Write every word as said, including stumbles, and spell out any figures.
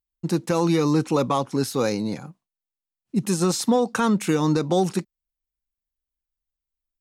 to tell you a little about Lithuania. It is a small country on the Baltic